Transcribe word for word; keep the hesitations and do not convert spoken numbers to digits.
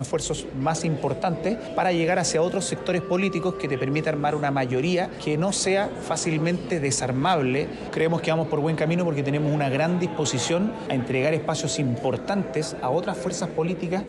esfuerzos más importantes para llegar hacia otros sectores políticos que te permita armar una mayoría que no sea fácilmente desarmable. Creemos que vamos por buen camino porque tenemos una gran disposición a entregar espacios importantes a otras fuerzas políticas